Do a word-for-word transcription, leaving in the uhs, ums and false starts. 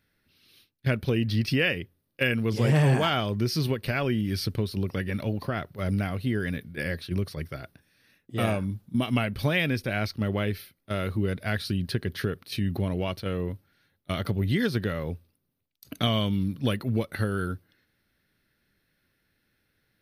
had played G T A and was yeah. like, oh, wow, this is what Cali is supposed to look like. And oh, crap, I'm now here. And it actually looks like that. Yeah. Um, my, my plan is to ask my wife, uh, who had actually took a trip to Guanajuato uh, a couple years ago, um, like what her